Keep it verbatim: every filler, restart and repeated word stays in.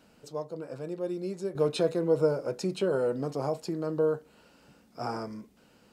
It's welcome. If anybody needs it, go check in with a, a teacher or a mental health team member. Um,